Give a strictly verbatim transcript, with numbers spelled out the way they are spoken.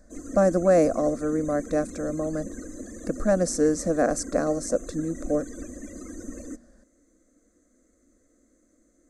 "By the way," Oliver remarked after a moment, "the Prentices have asked Alice up to Newport."